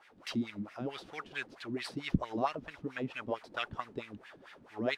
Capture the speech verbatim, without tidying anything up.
team. I was fortunate to receive a lot of information about duck hunting right